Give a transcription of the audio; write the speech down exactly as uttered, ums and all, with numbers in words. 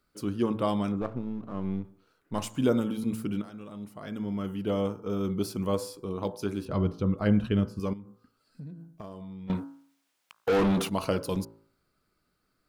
so hier und da meine Sachen, ähm, mache Spielanalysen für den einen oder anderen Verein immer mal wieder äh, ein bisschen was. Äh, hauptsächlich arbeite ich da mit einem Trainer zusammen mhm. ähm, und mache halt sonst